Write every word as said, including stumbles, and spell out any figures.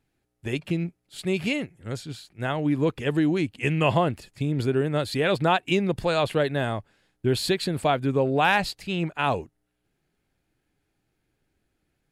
they can sneak in. You know, this is now we look every week in the hunt. Teams that are in the Seattle's not in the playoffs right now. They're six and five. They're the last team out.